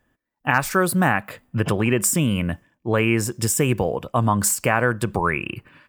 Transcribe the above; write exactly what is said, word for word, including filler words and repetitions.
Astro's mech, the deleted scene, lays disabled among scattered debris.